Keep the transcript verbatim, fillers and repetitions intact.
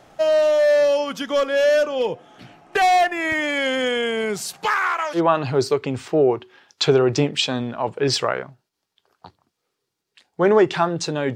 Gol de goleiro! Denis! Para! Everyone who is looking forward to the redemption of Israel. When we come to know